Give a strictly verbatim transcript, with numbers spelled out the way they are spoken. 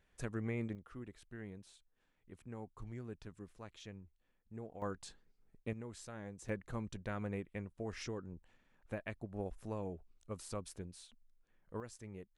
have remained in crude experience if no cumulative reflection, no art, and no science had come to dominate and foreshorten that equable flow of substance, arresting it